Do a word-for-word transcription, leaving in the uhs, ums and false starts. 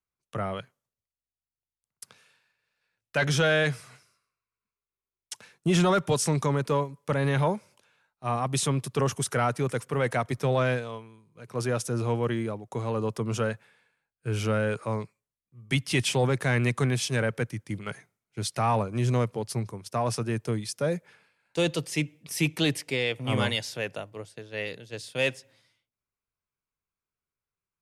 Práve. Takže nič nové pod slnkom je to pre neho. A aby som to trošku skrátil, tak v prvej kapitole Ekleziastes hovorí, alebo Kohelet o tom, že, že bytie človeka je nekonečne repetitívne. Že stále, nič nové pod slnkom. Stále sa deje to isté. To je to cyklické vnímanie ano. sveta. Proste, že, že svet